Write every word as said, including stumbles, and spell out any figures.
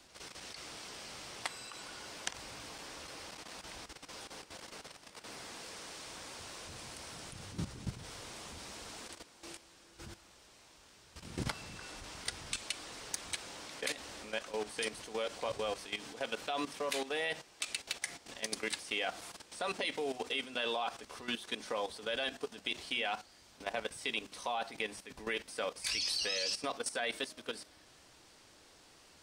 Okay, and that all seems to work quite well. So you have a thumb throttle there and grips here. Some people even they like the cruise control, so they don't put the bit here and they have it sitting tight against the grip so it sticks there. It's not the safest because